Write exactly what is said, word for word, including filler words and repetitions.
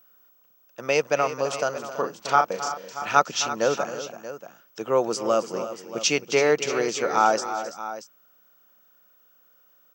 It may have been on most unimportant topics, and how could she know that? The girl was lovely, but she had dared to raise her eyes.